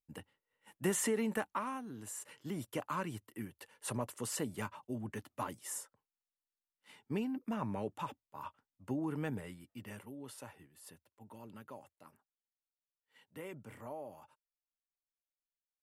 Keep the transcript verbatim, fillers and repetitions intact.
Det ser inte alls lika argt ut som att få säga ordet bajs. Min mamma och pappa bor med mig i det rosa huset på Galna gatan. Det är bra